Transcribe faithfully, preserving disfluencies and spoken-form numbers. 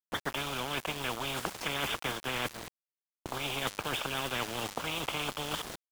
Purdue, the only thing that we ask is that we have personnel that will clean tables,